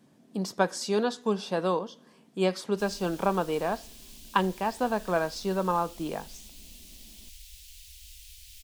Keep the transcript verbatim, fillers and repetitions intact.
Inspecciona escorxadors i explotacions ramaderes en cas de declaració de malalties.